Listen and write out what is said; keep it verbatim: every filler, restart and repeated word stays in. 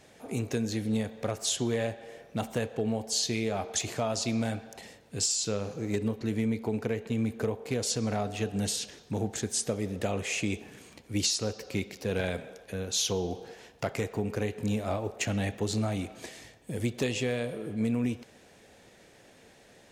intenzivně pracuje na té pomoci a přicházíme s jednotlivými konkrétními kroky a jsem rád, že dnes mohu představit další výsledky, které jsou také konkrétní a občané poznají. Víte, že minulý